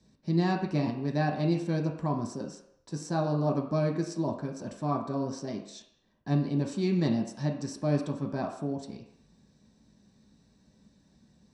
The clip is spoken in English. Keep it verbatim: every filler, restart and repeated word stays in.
He now began, without any further promises, to sell a lot of bogus lockets at five dollars each, and in a few minutes had disposed of about forty.